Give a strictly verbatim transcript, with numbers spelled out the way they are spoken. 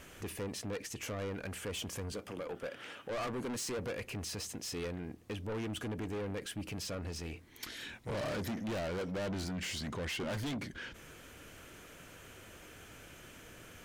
defence next to try and, and freshen things up a little bit? Or are we going to see a bit of consistency, and is Williams going to be there next week in San Jose? Well, I think, yeah, that, that is an interesting question. I think